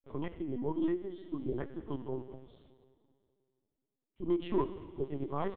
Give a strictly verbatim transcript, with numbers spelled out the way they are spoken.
connecting the modulators to the electrical components. To make sure that the device